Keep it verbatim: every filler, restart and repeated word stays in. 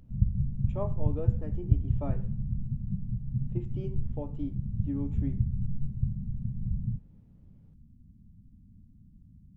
twelve August nineteen eighty-five, fifteen forty zero three.